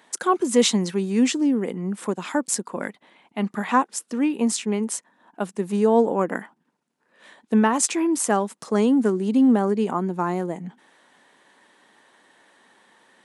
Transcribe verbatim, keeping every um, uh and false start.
These compositions were usually written for the harpsichord and perhaps three instruments of the viol order, the master himself playing the leading melody on the violin.